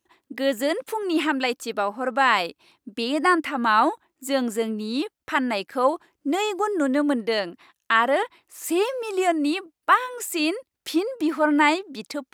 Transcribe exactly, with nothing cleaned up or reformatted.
गोजोन फुंनि हामलायथि बावहरबाय। बे दानथामाव जों जोंनि फाननायखौ नैगुन नुनो मोनदों आरो से मिलियननि बांसिन फिन बिहरनाय बिथोब